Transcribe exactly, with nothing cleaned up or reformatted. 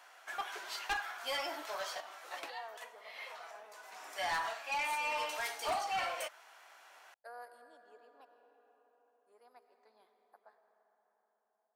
Yun ang yung ko siya. Oke. Oke. Eh ini di remake. Di remake itunya apa?